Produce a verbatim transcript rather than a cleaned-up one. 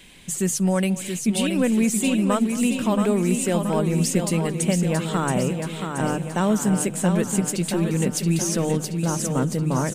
This morning, this Eugene, morning, when we see monthly condo resale volume sitting at ten-year high, uh, one thousand six hundred sixty-two units resold last month in March.